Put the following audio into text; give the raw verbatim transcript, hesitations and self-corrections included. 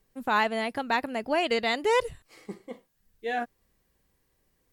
five, and then I come back, I'm like, wait, it ended? Yeah.